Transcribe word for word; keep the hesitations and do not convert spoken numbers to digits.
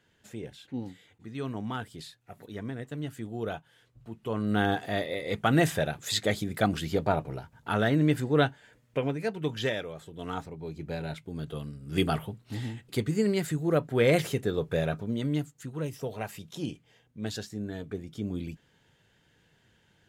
Mm. Επειδή ο νομάρχης για μένα ήταν μια φιγούρα που τον ε, ε, επανέφερα. Φυσικά έχει δικά μου στοιχεία πάρα πολλά. Αλλά είναι μια φιγούρα πραγματικά που τον ξέρω αυτόν τον άνθρωπο εκεί πέρα, ας πούμε, τον δήμαρχο. Mm-hmm. Και επειδή είναι μια φιγούρα που έρχεται εδώ πέρα, μια, μια φιγούρα ηθογραφική μέσα στην ε, παιδική μου ηλικία.